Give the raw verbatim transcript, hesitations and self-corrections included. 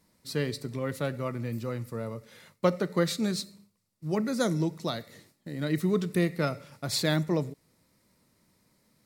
say is to glorify God and enjoy Him forever. But the question is, what does that look like? You know, if we were to take a, a sample of